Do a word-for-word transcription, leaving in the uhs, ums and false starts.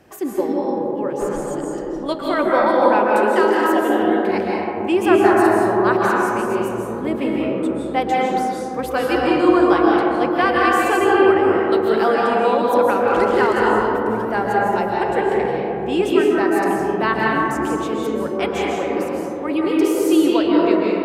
Bowl or a sunset. Look for a bowl around two thousand seven hundred K. These are best for relaxing spaces, living rooms, bedrooms, or slightly blue and light, like that on a sunny morning. Look for L E D bulbs around three thousand or three thousand five hundred K. These work best in bathrooms, kitchens, or entryways, where you need to see what you're doing.